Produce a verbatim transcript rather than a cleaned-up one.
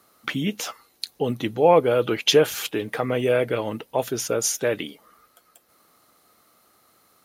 Pete und die Borger durch Jeff, den Kammerjäger und Officer Steady.